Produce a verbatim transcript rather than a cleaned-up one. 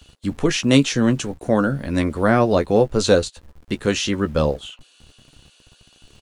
You push nature into a corner and then growl like all possessed because she rebels.